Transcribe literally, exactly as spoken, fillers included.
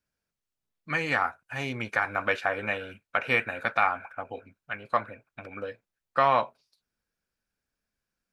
ไม่อยากให้มีการนำไปใช้ในประเทศไหนก็ตามครับผมอันนี้ความเห็นของผมเลยก็